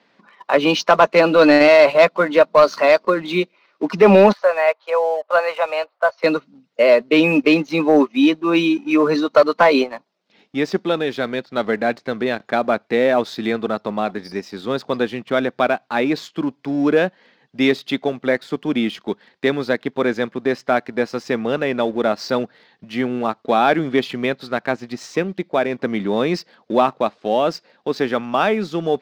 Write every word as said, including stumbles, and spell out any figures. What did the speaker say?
a gente está batendo, né, recorde após recorde, o que demonstra, né, que o planejamento está sendo é, bem, bem desenvolvido e, e o resultado está aí, né? E esse planejamento, na verdade, também acaba até auxiliando na tomada de decisões quando a gente olha para a estrutura deste complexo turístico. Temos aqui, por exemplo, o destaque dessa semana, a inauguração de um aquário, investimentos na casa de cento e quarenta milhões, o Aquafoz, ou seja, mais uma